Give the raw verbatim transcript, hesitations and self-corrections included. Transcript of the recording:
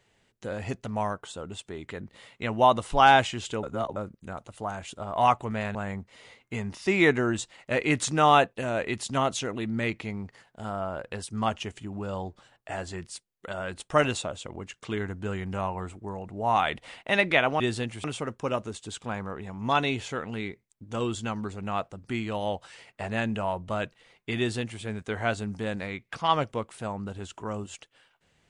to hit the mark, so to speak. And, you know, while The Flash is still, uh, not The Flash, uh, Aquaman playing in theaters, uh, it's not, uh, it's not certainly making uh, as much, if you will, as its uh, its predecessor, which cleared a billion dollars worldwide. And again, I want it is interesting to sort of put out this disclaimer. You know, money, certainly those numbers are not the be-all and end-all, but it is interesting that there hasn't been a comic book film that has grossed